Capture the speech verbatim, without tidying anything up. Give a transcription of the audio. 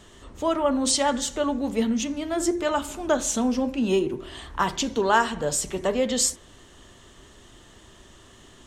foram anunciados pelo governo de Minas e pela Fundação João Pinheiro. A titular da Secretaria de